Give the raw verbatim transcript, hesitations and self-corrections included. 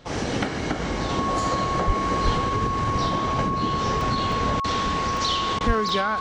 Here we got